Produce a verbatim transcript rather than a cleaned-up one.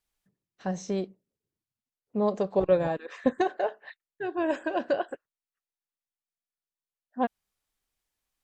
橋のところがある。だから、はい。